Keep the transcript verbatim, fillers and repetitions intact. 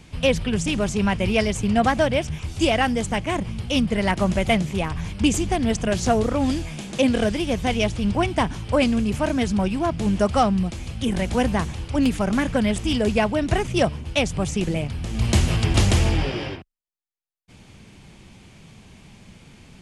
Exclusivos y materiales innovadores te harán destacar entre la competencia. Visita nuestro showroom en Rodríguez Arias cincuenta o en uniformes moyua punto com. Y recuerda, uniformar con estilo y a buen precio es posible.